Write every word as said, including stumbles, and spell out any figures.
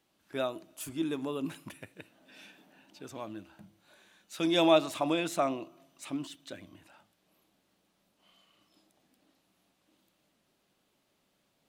그냥 주길래 먹었는데 죄송합니다. 성경 말씀 사무엘상 삼십 장입니다.